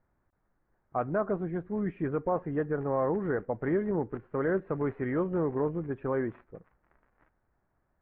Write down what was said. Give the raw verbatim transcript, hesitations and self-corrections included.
Однако существующие запасы ядерного оружия по-прежнему представляют собой серьезную угрозу для человечества.